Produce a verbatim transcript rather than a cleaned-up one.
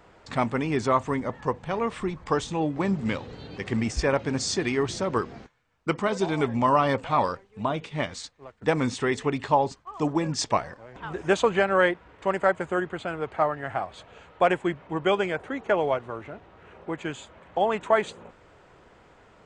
The company is offering a propeller-free personal windmill that can be set up in a city or suburb. The president of Mariah Power, Mike Hess, demonstrates what he calls the Windspire. This will generate twenty-five to thirty percent of the power in your house. But if we, we're building a three kilowatt version, which is only twice